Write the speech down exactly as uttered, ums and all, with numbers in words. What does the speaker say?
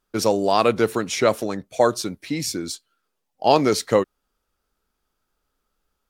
There's a lot of different shuffling parts and pieces on this coach.